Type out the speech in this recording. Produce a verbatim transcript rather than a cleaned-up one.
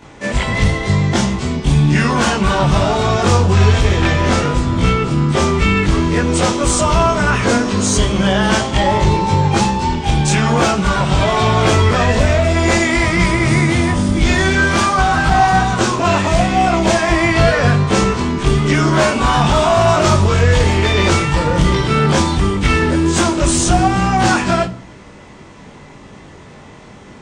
You ran my heart away. It took the song I heard you sing that day to run my heart away. You ran my heart away, yeah. You ran my heart away. It took the song I heard.